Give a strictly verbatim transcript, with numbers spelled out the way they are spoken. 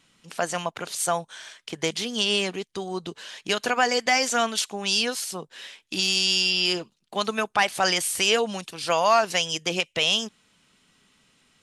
em fazer uma profissão que dê dinheiro e tudo. E eu trabalhei dez anos com isso, e quando meu pai faleceu muito jovem, e de repente,